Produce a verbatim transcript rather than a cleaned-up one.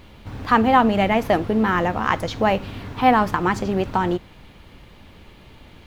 ทำให้เรามีรายได้เสริมขึ้นมาแล้วก็อาจจะช่วยให้เราสามารถใช้ชีวิตตอนนี้